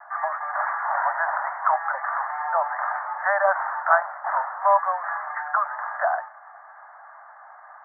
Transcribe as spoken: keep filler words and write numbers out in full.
Mnóstwo wojennych kompleksów minowych. Teraz Państwo mogą z nich skorzystać.